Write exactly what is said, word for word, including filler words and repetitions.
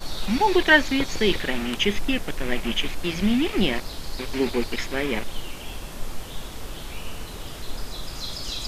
могут развиться и хронические патологические изменения в глубоких слоях.